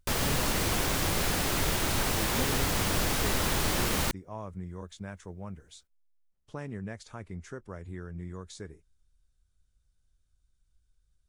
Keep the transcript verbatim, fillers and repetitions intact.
The awe of New York's natural wonders. Plan your next hiking trip right here in New York City.